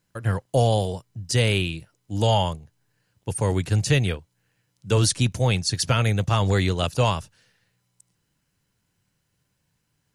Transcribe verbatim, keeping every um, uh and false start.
partner all day long before we continue. Those key points, expounding upon where you left off.